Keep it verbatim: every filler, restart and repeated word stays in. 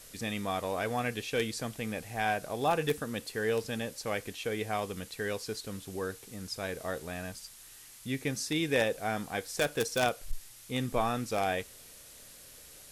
use any model. I wanted to show you something that had a lot of different materials in it so I could show you how the material systems work inside Artlantis. You can see that um, I've set this up in Bonsai